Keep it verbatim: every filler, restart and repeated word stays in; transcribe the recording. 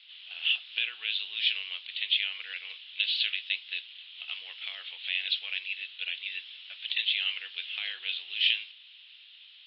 uh, better resolution on my potentiometer. I don't necessarily think that a more powerful fan is what I needed, but I needed a potentiometer with higher resolution.